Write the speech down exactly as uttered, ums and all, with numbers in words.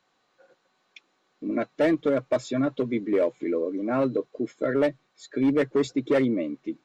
Un attento e appassionato bibliofilo, Rinaldo Kufferle, scrive questi chiarimenti.